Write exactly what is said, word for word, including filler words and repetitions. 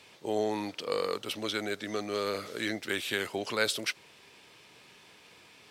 Und äh, das muss ja nicht immer nur irgendwelche Hochleistungssportler